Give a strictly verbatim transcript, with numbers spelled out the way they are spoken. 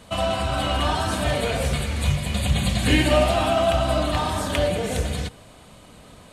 Viva!